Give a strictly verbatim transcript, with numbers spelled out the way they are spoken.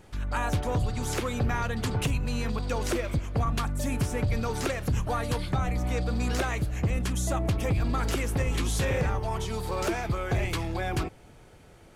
Eyes closed when you scream out and you keep me in with those hips, while my teeth sink in those lips, while your body's giving me life and you suffocating my kiss. Then you said I want you forever, even when